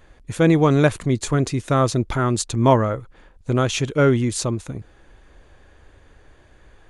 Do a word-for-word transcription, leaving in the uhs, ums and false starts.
If anyone left me twenty thousand pounds tomorrow, then I should owe you something.